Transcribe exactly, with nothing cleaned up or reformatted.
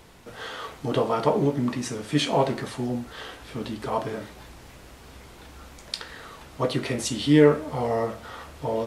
Oder weiter oben diese fischartige Form für die Gabel. What you can see here are all